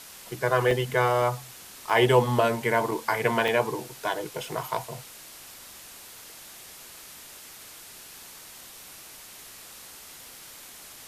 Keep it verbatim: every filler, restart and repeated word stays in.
Capitán América, Iron Man, que era bru Iron Man era brutal el personajazo.